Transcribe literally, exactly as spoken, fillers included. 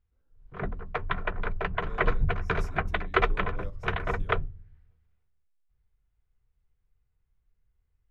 Ça, c'était une horreur, ça aussi.